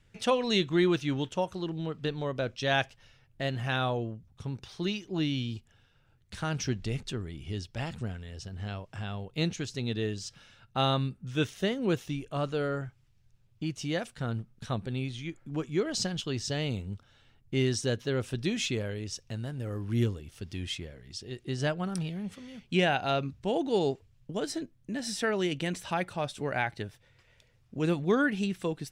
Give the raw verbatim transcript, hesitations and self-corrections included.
I totally agree with you. We'll talk a little more, bit more about Jack and how completely contradictory his background is and how, how interesting it is. Um, the thing with the other E T F con- companies, you, what you're essentially saying is that there are fiduciaries and then there are really fiduciaries. Is, is that what I'm hearing from you? Yeah. Um, Bogle wasn't necessarily against high cost or active. With a word he focused